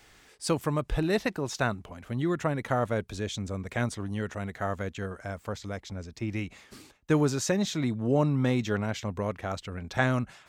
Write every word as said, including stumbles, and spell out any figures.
So from a political standpoint, when you were trying to carve out positions on the council, when you were trying to carve out your uh, first election as a T D, there was essentially one major national broadcaster in town